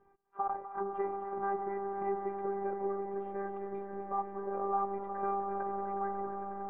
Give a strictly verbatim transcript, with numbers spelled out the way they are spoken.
Hi, I'm James, and I create the music.